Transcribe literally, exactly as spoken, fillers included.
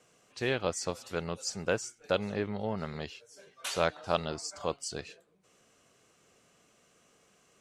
Tera-Software nutzen lässt, dann eben ohne mich, sagt Hannes trotzig.